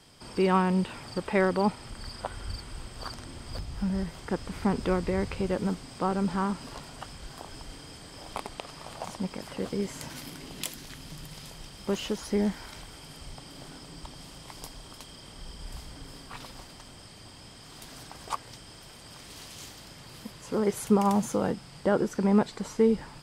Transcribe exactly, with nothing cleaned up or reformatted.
beyond repairable. I've got the front door barricaded in the bottom half. Let's make it through these bushes here. It's really small, so I doubt there's going to be much to see.